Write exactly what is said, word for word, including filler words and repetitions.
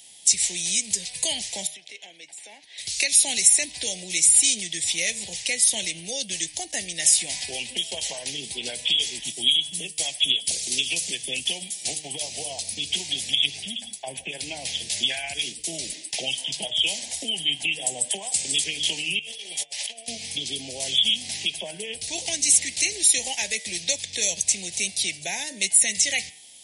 typhoïde, quand consulter un médecin, quels sont les symptômes ou les signes de fièvre, quels sont les modes de contamination. On ne peut pas parler de la fièvre typhoïde, mais pas fièvre. Les autres symptômes, vous pouvez avoir des troubles digestifs, alternance, diarrhée ou constipation, ou les deux à la fois, les insomnies, des hémorragies, céphalées. Pour en discuter, nous serons avec le docteur Timothée Nkieba, médecin directeur